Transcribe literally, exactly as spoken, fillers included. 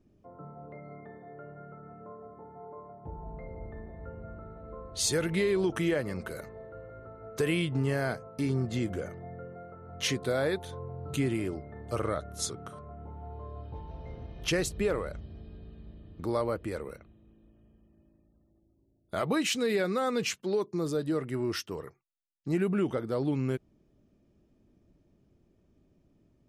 Сергей Лукьяненко. «Три дня индиго». Читает Кирилл Радцик. Часть первая. Глава первая. Обычно я на ночь плотно задергиваю шторы. Не люблю, когда лунная...